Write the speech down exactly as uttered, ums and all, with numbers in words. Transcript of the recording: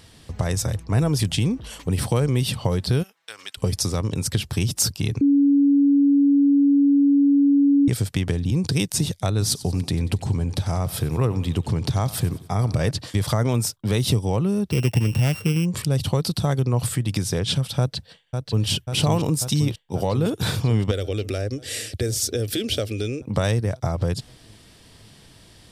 dabei seid. Mein Name ist Eugene und ich freue mich, heute mit euch zusammen ins Gespräch zu gehen. VfB Berlin dreht sich alles um den Dokumentarfilm oder um die Dokumentarfilmarbeit. Wir fragen uns, welche Rolle der Dokumentarfilm vielleicht heutzutage noch für die Gesellschaft hat und schauen uns die Rolle, wenn wir bei der Rolle bleiben, des äh, Filmschaffenden bei der Arbeit